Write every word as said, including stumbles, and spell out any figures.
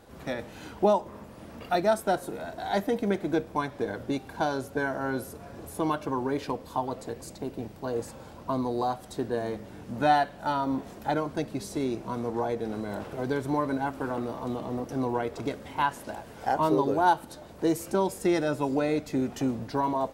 Okay. Well, I guess that's, I think you make a good point there, because there is so much of a racial politics taking place on the left today that um, I don't think you see on the right in America. Or there's more of an effort on the, on the, on the, in the right to get past that. Absolutely. On the left, they still see it as a way to, to drum up